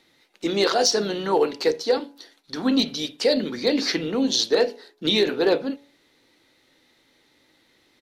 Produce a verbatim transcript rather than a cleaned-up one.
Imi ɣas amennuɣ n Katiya d win i d-yekkan mgal kennu sdat n yirebraben